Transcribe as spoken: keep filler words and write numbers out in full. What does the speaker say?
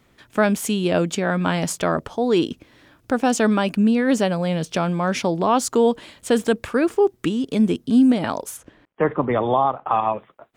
From C E O Jeremiah Staropoli. Professor Mike Mears at Atlanta's John Marshall Law School says the proof will be in the emails. There's going to be a lot of